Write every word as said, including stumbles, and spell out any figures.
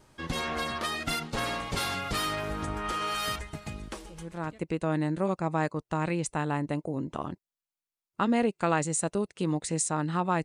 Hydraattipitoinen ruoka vaikuttaa riistaeläinten kuntoon. Amerikkalaisissa tutkimuksissa on havaittu,